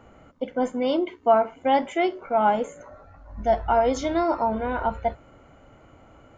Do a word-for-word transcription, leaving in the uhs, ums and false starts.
It was named for Frederick Royce, the original owner of the town.